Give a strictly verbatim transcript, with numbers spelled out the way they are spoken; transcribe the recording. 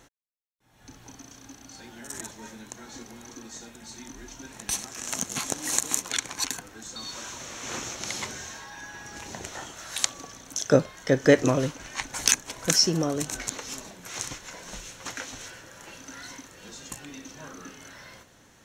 Saint Mary's with an impressive win over the seven seed Richmond and knocking out the this South. Go, go get Molly. Go see Molly.